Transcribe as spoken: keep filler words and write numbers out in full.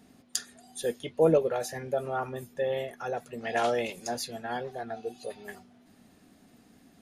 Su equipo logró ascender nuevamente a la Primera B Nacional, ganando el torneo.